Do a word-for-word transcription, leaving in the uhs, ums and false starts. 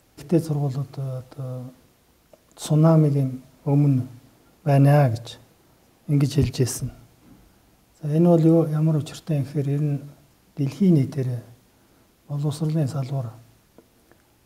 Ихтэй сургуулиуд одоо цунамигийн өмнө байна гэж ингэж хэлж ирсэн. За энэ бол юу ямар учиртай юм гэхээр ер нь дэлхийн нийтээр боловсролын салбар